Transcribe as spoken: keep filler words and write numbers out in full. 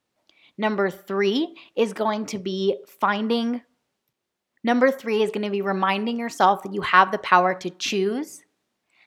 Number three is going to be finding, number three is going to be reminding yourself that you have the power to choose.